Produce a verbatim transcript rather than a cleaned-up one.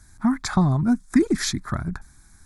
"Our Tom, a thief!" she cried.